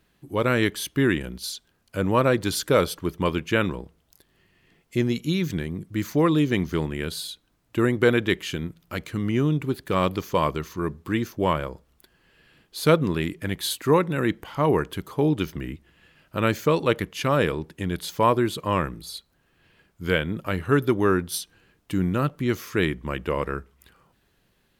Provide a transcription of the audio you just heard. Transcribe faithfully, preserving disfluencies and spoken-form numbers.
what I experience, and what I discussed with Mother General. In the evening, before leaving Vilnius, during benediction, I communed with God the Father for a brief while. Suddenly, an extraordinary power took hold of me, and I felt like a child in its father's arms. Then I heard the words, "Do not be afraid, my daughter.